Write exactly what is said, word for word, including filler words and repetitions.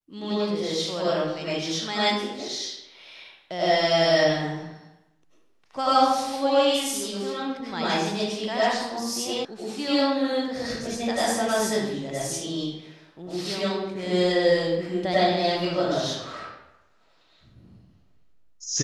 Muitas foram comédias românticas. Uh, qual foi, sim, o filme que mais identificaste com ser o filme que representasse a nossa vida? Assim, um filme que, que tenha a ver connosco?